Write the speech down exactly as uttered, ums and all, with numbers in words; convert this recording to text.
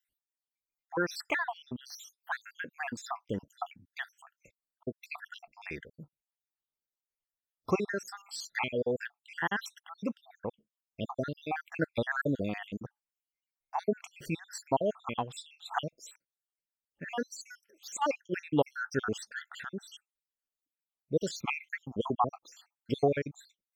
Her scowls finally meant something quite different. Occasional later, Clearth's scowl had passed through the portal and went into the barren land. Out of few small houses, huts, and slightly larger structures. The smiling robots, droids,